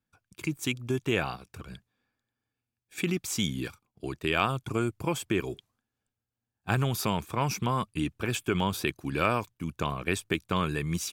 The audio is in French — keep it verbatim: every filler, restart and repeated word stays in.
critique de théâtre. Philippe Cyr, au théâtre Prospero. Annonçant franchement et prestement ses couleurs tout en respectant la mission